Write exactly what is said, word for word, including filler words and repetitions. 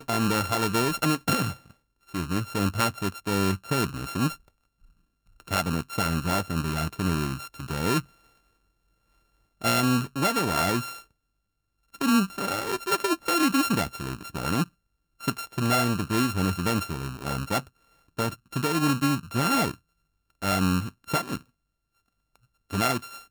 on the holidays, I mean, excuse me, Saint Patrick's Day trade missions. Cabinet signs off on the itineraries today. And weather-wise, it's, uh, it's looking fairly decent actually this morning. Six to nine degrees when it eventually warms up, but today will be dry and sunny. Tonight,